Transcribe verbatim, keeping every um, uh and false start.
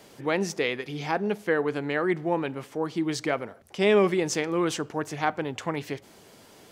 Wednesday that he had an affair with a married woman before he was governor. K M O V in Saint Louis reports it happened in twenty fifteen.